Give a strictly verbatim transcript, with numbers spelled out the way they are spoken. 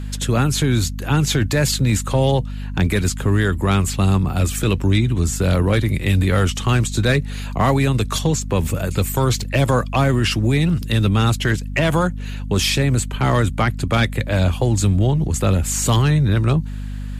to answers, answer Destiny's call and get his career Grand Slam, as Philip Reid was uh, writing in the Irish Times today. Are we on the cusp of uh, the first ever Irish win in the Masters ever? Was Seamus Power's back-to-back uh, holes in one? Was that a sign? You never know.